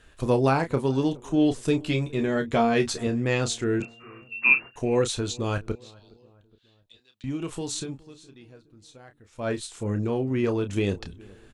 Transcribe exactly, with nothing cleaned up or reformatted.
For the lack of a little cool thinking in our guides and masters, course has not been. Beautiful simplicity has been sacrificed for no real advantage.